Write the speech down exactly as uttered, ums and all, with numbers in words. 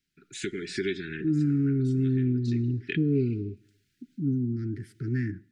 すごいするじゃないですか、なんかその辺の地域って。そうなんですかね。